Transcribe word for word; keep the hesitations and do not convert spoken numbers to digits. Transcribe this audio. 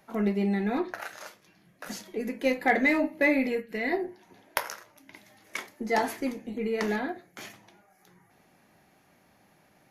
ಹಾಕೊಂಡಿದ್ದೀನಿ ನಾನು. ಇದಕ್ಕೆ ಕಡಿಮೆ ಉಪ್ಪೇ ಹಿಡಿಯುತ್ತೆ, ಜಾಸ್ತಿ ಹಿಡಿಯಲ್ಲ.